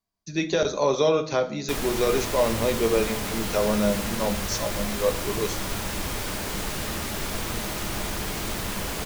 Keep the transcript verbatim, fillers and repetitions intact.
رسیده که از آزار و تبعیض گزارش به آنهایی ببریم که می‌توانند نام سامانی را درست کنند.